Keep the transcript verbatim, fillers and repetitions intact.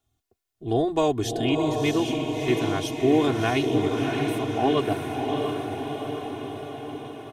Lânboubestridingsmiddels sitte har spoaren nei yn de praat fan alle dagen.